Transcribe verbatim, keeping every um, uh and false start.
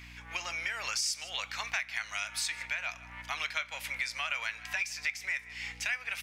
Will a mirrorless, smaller, compact camera suit you better? I'm Luke Hopewell from Gizmodo, and thanks to Dick Smith, today we're going to